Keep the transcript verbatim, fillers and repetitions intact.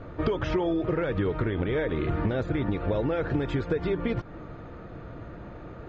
Ток-шоу «Радио Крым Реалии» на средних волнах на частоте пятьсот.